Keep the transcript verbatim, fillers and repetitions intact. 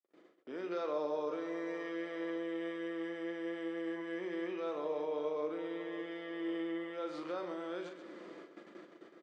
بی قراری بی قراری از غمش